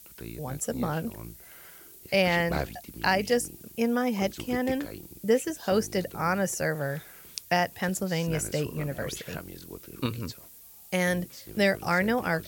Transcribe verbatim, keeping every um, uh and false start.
once a month. And I just, in my headcanon, this is hosted on a server at Pennsylvania State University. Mm-hmm. And there are no ar-